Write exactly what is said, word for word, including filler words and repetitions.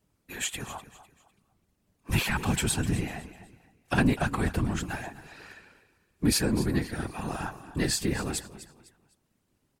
Ešte ho. Nechápal, čo sa deje. Ani ako je to možné. Myseľ mu vynechávala, nestíhala.